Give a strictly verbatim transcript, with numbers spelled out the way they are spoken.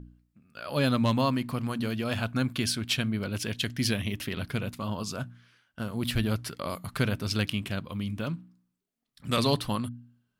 olyan a mama, amikor mondja, hogy jaj, hát nem készült semmivel, ezért csak tizenhét féle köret van hozzá. Úgyhogy ott a, a köret az leginkább a minden. De az otthon